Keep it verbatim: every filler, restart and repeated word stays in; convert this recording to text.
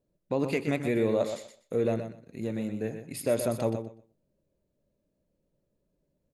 Balık ekmek veriyorlar öğlen yemeğinde. İstersen tavuk.